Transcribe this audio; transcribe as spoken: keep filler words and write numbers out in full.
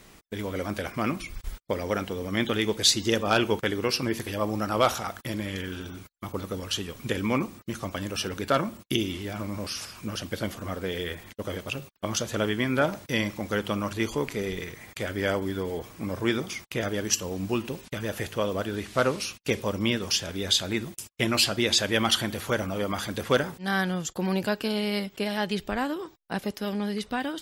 le digo que levante las manos, colabora en todo momento, le digo que si lleva algo peligroso, me dice que llevaba una navaja en el, me acuerdo qué bolsillo, del mono, mis compañeros se lo quitaron y ya nos, nos empezó a informar de lo que había pasado. Vamos hacia la vivienda, en concreto nos dijo que, que había oído unos ruidos, que había visto un bulto, que había efectuado varios disparos, que por miedo se había salido, que no sabía si había más gente fuera o no había más gente fuera. Nada, nos comunica que, que ha disparado, ha efectuado unos disparos